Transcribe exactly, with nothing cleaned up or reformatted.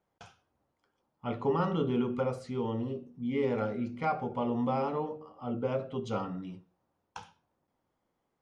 Al comando delle operazioni vi era il capo palombaro Alberto Gianni.